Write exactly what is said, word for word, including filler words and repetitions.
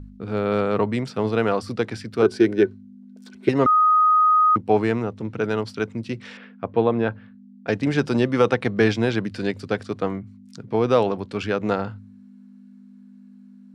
uh, robím, samozrejme, ale sú také situácie, kde keď mám poviem na tom predajnom stretnutí a podľa mňa aj tým, že to nebýva také bežné, že by to niekto takto tam povedal, lebo to žiadna